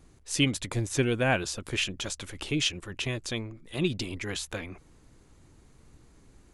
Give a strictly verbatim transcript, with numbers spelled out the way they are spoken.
Seems to consider that a sufficient justification for chancing any dangerous thing.